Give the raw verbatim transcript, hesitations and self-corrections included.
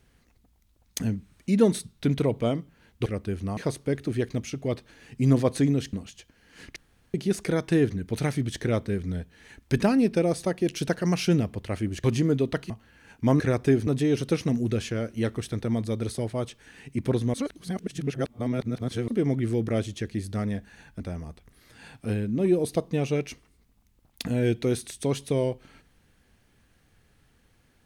Idąc tym tropem do kreatywnych aspektów, jak na przykład innowacyjność. Człowiek jest kreatywny, potrafi być kreatywny. Pytanie teraz takie, czy taka maszyna potrafi być. Chodzimy do takiej, mam kreatywną nadzieję, że też nam uda się jakoś ten temat zaadresować i porozmawiać. Sobie mogli wyobrazić jakieś zdanie na temat. No i ostatnia rzecz, to jest coś, co